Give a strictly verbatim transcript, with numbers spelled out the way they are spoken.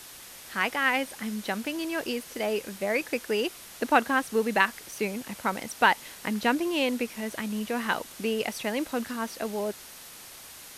Hi guys, I'm jumping in your ears today very quickly. The podcast will be back soon, I promise, but I'm jumping in because I need your help. The Australian Podcast Awards